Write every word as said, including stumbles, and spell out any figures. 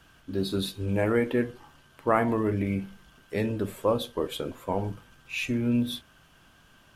This is narrated primarily in the first person from Chiun's